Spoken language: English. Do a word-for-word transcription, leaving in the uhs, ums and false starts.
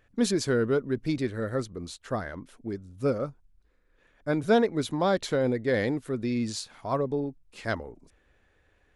Missus Herbert repeated her husband's triumph with the, and then it was my turn again for these horrible camels.